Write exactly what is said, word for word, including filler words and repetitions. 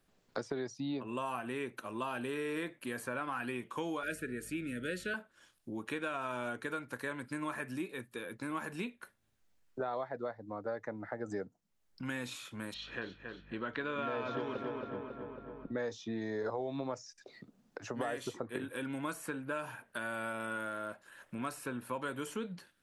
آسر ياسين. الله عليك، الله عليك، يا سلام عليك، هو آسر ياسين يا باشا. وكده كده انت كام؟ اتنين واحد ليك، اتنين واحد ليك. لا، واحد واحد، ما ده كان حاجة زيادة. ماشي ماشي، حلو حلو، يبقى كده ماشي دور. ماشي. هو ممثل. شوف بقى، عايز ماشي، تسأل في ال- ايه؟ الممثل ده آه ممثل في ابيض واسود.